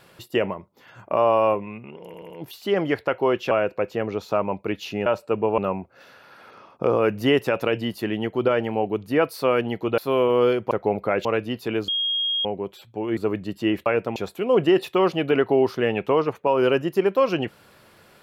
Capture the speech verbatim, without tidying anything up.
система. В семьях такое бывает по тем же самым причинам. Часто бывает, дети от родителей никуда не могут деться, никуда по такому качеству. Родители могут использовать детей в этом качестве. Ну, дети тоже недалеко ушли, они тоже вполне. Родители тоже не